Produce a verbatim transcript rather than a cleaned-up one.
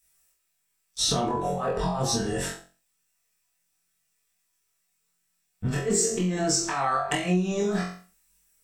Some are quite positive. This is our aim.